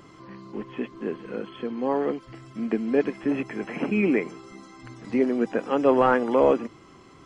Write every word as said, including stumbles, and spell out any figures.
with Sister uh, Shimura in the metaphysics of healing, dealing with the underlying laws